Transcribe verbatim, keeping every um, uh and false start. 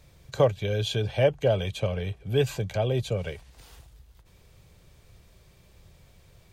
Recordiau sydd heb gael eu torri fyth yn cael eu torri.